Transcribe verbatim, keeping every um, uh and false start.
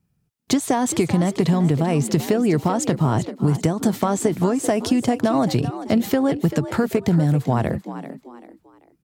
Just ask your connected home device to fill your pasta pot with Delta Faucet Voice I Q technology and fill it with the perfect amount of water.